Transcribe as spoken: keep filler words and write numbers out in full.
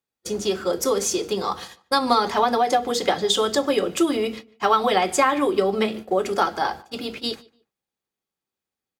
经济合作协定哦。那么台湾的外交部是表示说，这会有助于台湾未来加入由美国主导的 T P P。